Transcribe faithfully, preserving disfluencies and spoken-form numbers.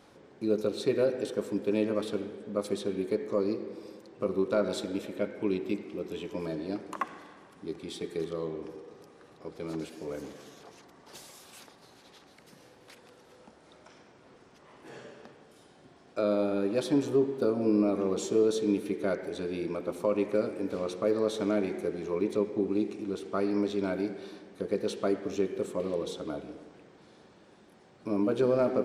I la tercera és que Fontanella va, ser, va fer servir aquest codi per dotar de significat polític la tragicomèdia, i aquí sé que és el, el tema més polèmic. Uh, hi ha, sens dubte, una relació de significat, és a dir, metafòrica, entre l'espai de l'escenari que visualitza el públic i l'espai imaginari que aquest espai projecta fora de l'escenari. Em vaig adonar per